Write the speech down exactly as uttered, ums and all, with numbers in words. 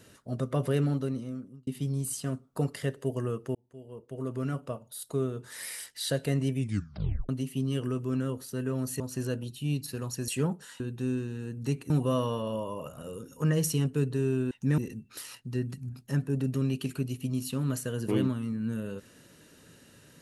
On peut pas vraiment donner une une définition concrète pour le, pour, pour, pour le bonheur parce que chaque individu peut définir le bonheur selon ses, ses habitudes, selon ses actions. De, dès qu'on va, euh, on a essayé un peu de, mais de, de- un peu de donner quelques définitions, mais ça reste Oui. vraiment une,